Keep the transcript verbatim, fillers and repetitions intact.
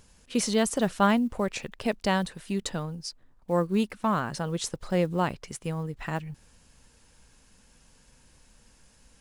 She suggested a fine portrait kept down to a few tones, or a Greek vase on which the play of light is the only pattern.